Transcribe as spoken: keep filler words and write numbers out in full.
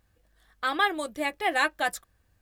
আমার মধ্যে একটা রাগ কাজ করছে।